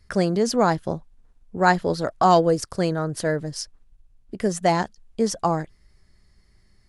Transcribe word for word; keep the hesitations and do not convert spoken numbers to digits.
cleaned his rifle. Rifles are always clean on service, because that is art.